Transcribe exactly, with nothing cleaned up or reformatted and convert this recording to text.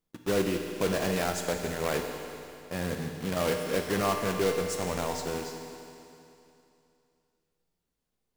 really be put into any aspect in your life. And, you know, if, if you're not going to do it, then someone else is.